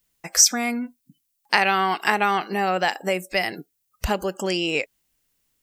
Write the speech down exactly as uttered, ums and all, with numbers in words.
X ring. I don't I don't know that they've been publicly